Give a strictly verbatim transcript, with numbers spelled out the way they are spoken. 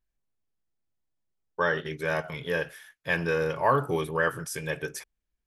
Right, exactly. Yeah. And the article is referencing that the